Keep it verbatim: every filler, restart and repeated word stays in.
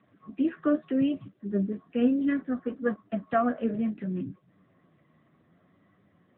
This goes to it that the strangeness of it was at all evident to me.